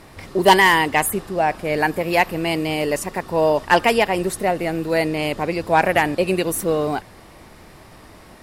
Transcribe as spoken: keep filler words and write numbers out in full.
Udana gazituak lantegiak hemen Lesakako Alkaiaga industrialdean duen pabilioko harreran egin diguzu